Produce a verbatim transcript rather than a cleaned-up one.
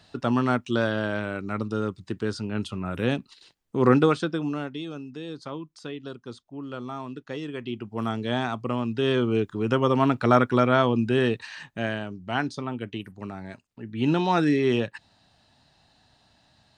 தமிழ்நாட்டுல நடந்தத பத்தி பேசுங்கன்னு சொன்னாரு. ஒரு ரெண்டு வருஷத்துக்கு முன்னாடி வந்து சவுத் சைட்ல இருக்க ஸ்கூல்லலாம் வந்து கயிறு கட்டிட்டு போனாங்க. அப்புறம் வந்து வி விதவிதமான கலர் கலரா வந்து அ பேண்ட்ஸ் எல்லாம் கட்டிட்டு போனாங்க. இப்ப இன்னமும் அது